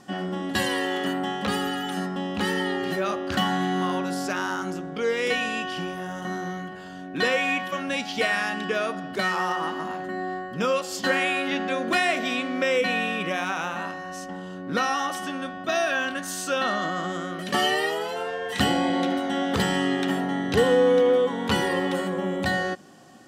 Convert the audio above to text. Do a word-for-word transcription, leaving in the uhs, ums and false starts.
Here come all the signs of breaking, laid from the hand of God. No stranger the way He made us, lost in the burning sun.